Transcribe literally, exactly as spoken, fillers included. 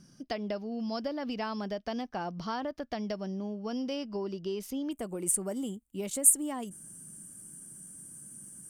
ತಂಡವು ಮೊದಲ ವಿರಾಮದ ತನಕ ಭಾರತ ತಂಡವನ್ನು ಒಂದೇ ಗೋಲಿಗೆ ಸೀಮಿತಗೊಳಿಸುವಲ್ಲಿ ಯಶಸ್ವಿಯಾಯಿತು.